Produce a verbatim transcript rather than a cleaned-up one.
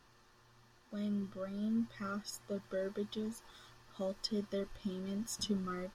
When Brain passed, the Burbages halted their payments to Mark.